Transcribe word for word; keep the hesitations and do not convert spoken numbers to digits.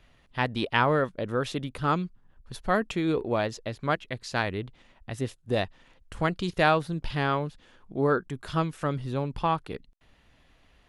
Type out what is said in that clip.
Had the hour of adversity come, Passepartout was as much excited as if the twenty thousand pounds were to come from his own pocket.